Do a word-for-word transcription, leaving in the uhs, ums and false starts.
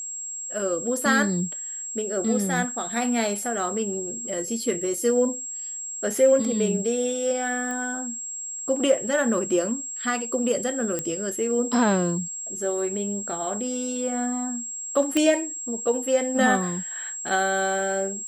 ở Busan. Ừ. Mình ở Ừ. Busan khoảng hai ngày, sau đó mình ờ, di chuyển về Seoul. Ở Seoul thì Ừ. mình đi à, cung điện rất là nổi tiếng, hai cái cung điện rất là nổi tiếng ở Seoul. Ờ. Rồi mình có đi à, công viên, một công viên à, Ờ. à,